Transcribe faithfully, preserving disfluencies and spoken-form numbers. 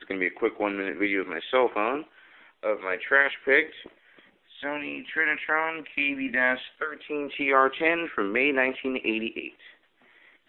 It's going to be a quick one minute video with my cell phone of my trash picked Sony Trinitron K V thirteen T R ten from May nineteen eighty-eight.